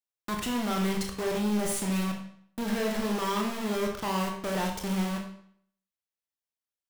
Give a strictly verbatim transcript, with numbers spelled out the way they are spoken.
After a moment, waiting and listening, he heard her long and low call put out to him.